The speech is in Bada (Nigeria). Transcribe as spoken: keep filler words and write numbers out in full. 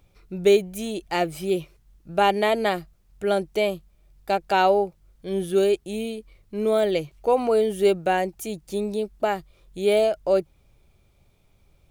bedi avie, banana, plantain, cacao, nzue i nuole. Ko mue nzue ba nti kingi kpa ye